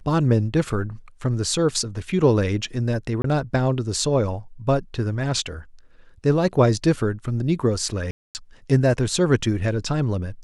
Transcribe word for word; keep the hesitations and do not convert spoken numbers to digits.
Bondmen differed from the serfs of the feudal age in that they were not bound to the soil, but to the master. They likewise differed from the Negro slaves in that their servitude had a time limit.